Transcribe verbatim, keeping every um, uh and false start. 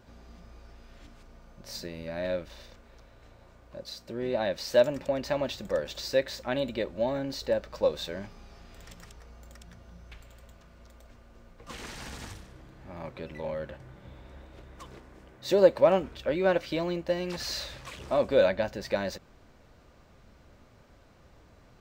Let's see, I have, that's three, I have seven points. How much to burst? Six. I need to get one step closer. Oh, good lord. So, like, why don't, are you out of healing things? Oh, good, I got this guy's